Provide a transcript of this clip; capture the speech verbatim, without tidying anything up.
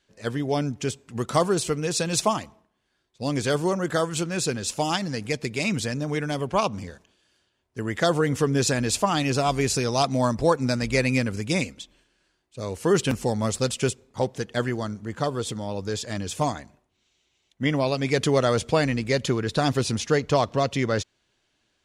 everyone just recovers from this and is fine. As long as everyone recovers from this and is fine and they get the games in, then we don't have a problem here. The recovering from this and is fine is obviously a lot more important than the getting in of the games. So first and foremost, let's just hope that everyone recovers from all of this and is fine. Meanwhile, let me get to what I was planning to get to. It is time for some Straight Talk brought to you by